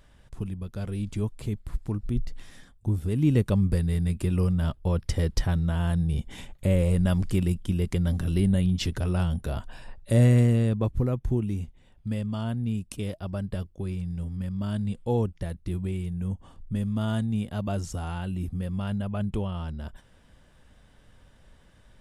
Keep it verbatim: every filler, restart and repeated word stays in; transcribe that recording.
phuli baka Radio Cape Pulpit kuvelile kambenene ke lona othetha nani eh namkelekile ke nangalena injikalanga eh baphulaphuli memani ke abantakwenu, memani odade wenu, memani abazali, memani abantwana.